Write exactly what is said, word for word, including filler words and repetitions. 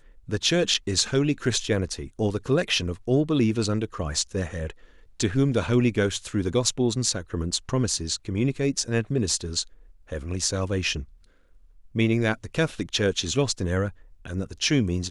The Church is holy Christianity, or the collection of all believers under Christ their head, to whom the Holy Ghost through the Gospels and Sacraments promises, communicates and administers heavenly salvation. Meaning that the Catholic Church is lost in error, and that the true means